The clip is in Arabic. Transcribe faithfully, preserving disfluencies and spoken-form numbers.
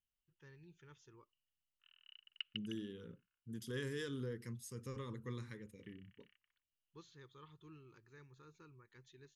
التنانين في نفس الوقت. دي دي تلاقيها هي اللي كانت مسيطرة على كل حاجة تقريبا. بص، هي بصراحة طول أجزاء المسلسل ما كانتش لسه